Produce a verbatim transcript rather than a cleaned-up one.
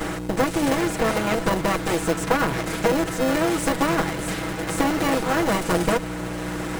Breaking news going in from Bet three sixty-five, and it's no surprise. Same game parlay from Bet